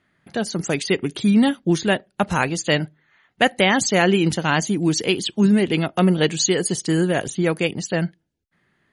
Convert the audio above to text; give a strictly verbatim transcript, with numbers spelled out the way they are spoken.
som for eksempel Kina, Rusland og Pakistan. Hvad er deres særlige interesse i U S A's udmeldinger om en reduceret tilstedeværelse i Afghanistan?